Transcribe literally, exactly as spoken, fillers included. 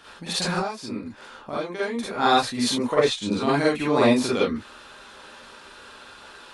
Mister Hutton, I am going to ask you some questions and I hope you will answer them.